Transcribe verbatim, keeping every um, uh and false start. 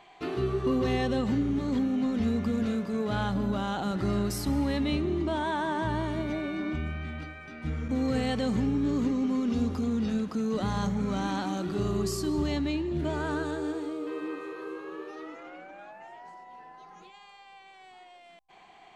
Where the humu humu nugu nugu ahua go swimming by. Where the humu humu nugu nugu ahua go swimming by.